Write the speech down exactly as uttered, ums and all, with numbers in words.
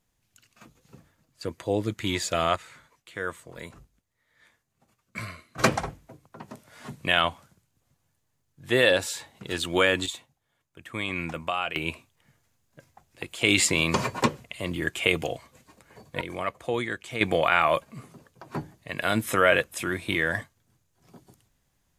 So pull the piece off carefully. Now, this is wedged between the body, the casing, and your cable. Now you want to pull your cable out and unthread it through here.